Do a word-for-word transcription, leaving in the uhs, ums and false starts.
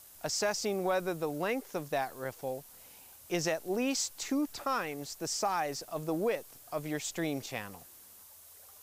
assessing whether the length of that riffle is at least two times the size of the width of your stream channel.